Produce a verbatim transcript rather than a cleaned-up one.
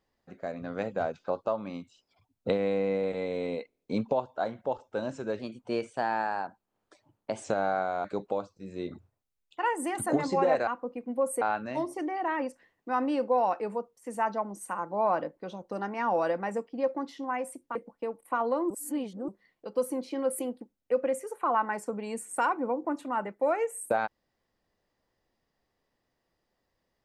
Karina, verdade, totalmente. É, import- a importância da gente ter essa, essa, que eu posso dizer, Trazer essa memória considerar, papo aqui com você, né? considerar isso. Meu amigo, ó, eu vou precisar de almoçar agora, porque eu já estou na minha hora, mas eu queria continuar esse papo, porque eu falando isso, eu estou sentindo assim que eu preciso falar mais sobre isso, sabe? Vamos continuar depois? Tá.